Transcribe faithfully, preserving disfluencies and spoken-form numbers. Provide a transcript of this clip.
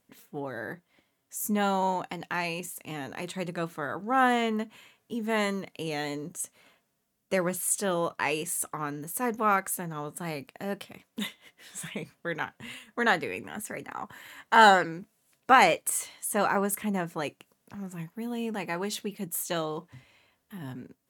for snow and ice, and I tried to go for a run even, and there was still ice on the sidewalks, and I was like, okay, it's like, we're not, we're not doing this right now. Um, but so I was kind of like, I was like, really? Like, I wish we could still, um,